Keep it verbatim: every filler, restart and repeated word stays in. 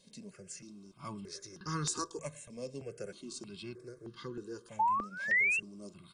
مئتين وخمسين عون جديد. نحن نستحقوا أكثر، هذوما تراخيص اللي جاتنا، وبحول الله قاعدين نحضروا في المناظرة.